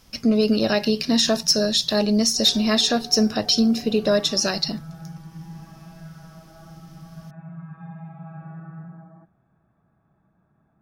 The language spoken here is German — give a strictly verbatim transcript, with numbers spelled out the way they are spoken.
hegten wegen ihrer Gegnerschaft zur stalinistischen Herrschaft Sympathien für die deutsche Seite.